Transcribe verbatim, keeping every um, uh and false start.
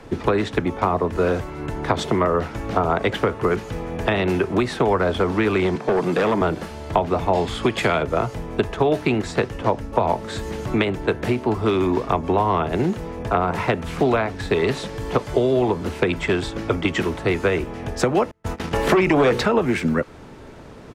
We're pleased to be part of the customer uh, expert group, and we saw it as a really important element of the whole switchover. The talking set-top box meant that people who are blind uh, had full access to all of the features of digital T V. So what free-to-air television